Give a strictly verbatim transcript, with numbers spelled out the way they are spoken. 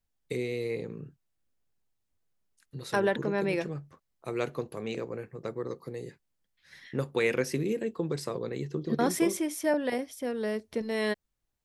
Eh, no se me Hablar con mi ocurre amiga. mucho más. Hablar con tu amiga, ponernos de acuerdo con ella. ¿Nos puede recibir? ¿Has conversado con ella este último No, sí, tiempo? sí, sí hablé, sí hablé. Tiene